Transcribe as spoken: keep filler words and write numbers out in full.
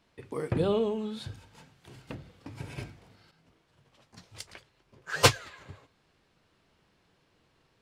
Where it goes.